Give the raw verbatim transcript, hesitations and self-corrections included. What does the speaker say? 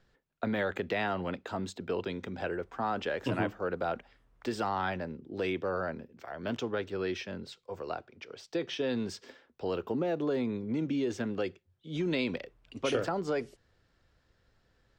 America down when it comes to building competitive projects. Mm-hmm. And I've heard about design and labor and environmental regulations, overlapping jurisdictions, political meddling, NIMBYism, like you name it. But sure. It sounds like